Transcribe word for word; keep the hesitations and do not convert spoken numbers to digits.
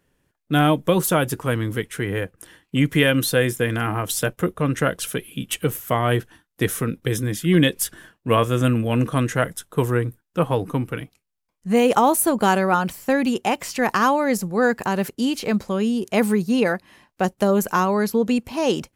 Now, both sides are claiming victory here. U P M says they now have separate contracts for each of five different business units, rather than one contract covering the whole company. They also got around thirty extra hours work out of each employee every year, but those hours will be paid,